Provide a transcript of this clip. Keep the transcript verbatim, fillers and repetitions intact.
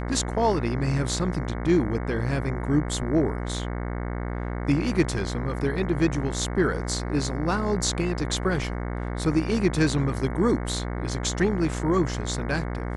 This quality may have something to do with their having groups' wars. The egotism of their individual spirits is allowed scant expression, so the egotism of the groups is extremely ferocious and active.